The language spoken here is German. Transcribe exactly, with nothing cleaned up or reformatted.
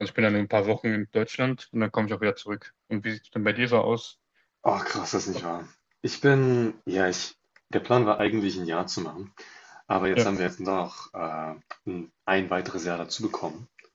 Also ich bin dann in ein paar Wochen in Deutschland und dann komme ich auch wieder zurück. Und wie sieht es denn bei dir so aus? Oh, krass, das ist nicht wahr. Ich bin, ja, ich, der Plan war eigentlich ein Jahr zu machen, aber jetzt Ja, haben wir jetzt noch äh, ein ein weiteres Jahr dazu bekommen.